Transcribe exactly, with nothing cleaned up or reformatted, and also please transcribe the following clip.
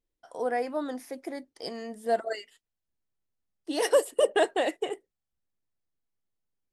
قريبة من فكرة ان الزراير فيها زراير.